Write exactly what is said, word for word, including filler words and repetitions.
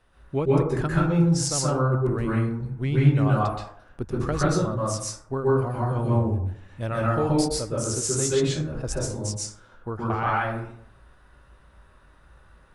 What, what the coming, coming summer would bring, we knew not, but the present months were our own, and our hopes of the cessation of pestilence were high